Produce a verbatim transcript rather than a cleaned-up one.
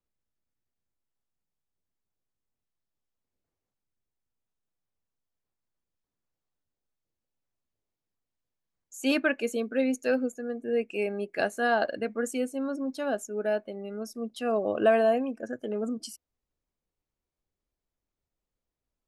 Sí, porque siempre he visto justamente de que en mi casa de por sí hacemos mucha basura, tenemos mucho la verdad en mi casa tenemos muchísimo